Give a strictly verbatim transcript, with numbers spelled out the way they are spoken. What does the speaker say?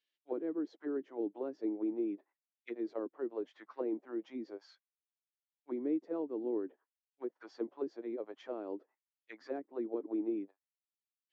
Whatever spiritual blessing we need, it is our privilege to claim through Jesus. We may tell the Lord, with the simplicity of a child, exactly what we need.